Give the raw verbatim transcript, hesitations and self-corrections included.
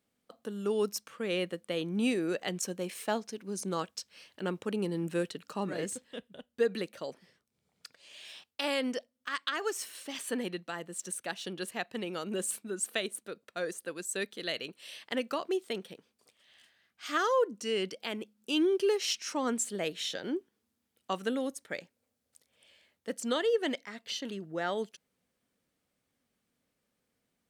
the Lord's Prayer that they knew, and so they felt it was not, and I'm putting in inverted commas, right. biblical. And I, I was fascinated by this discussion just happening on this, this Facebook post that was circulating, and it got me thinking, how did an English translation of the Lord's Prayer that's not even actually well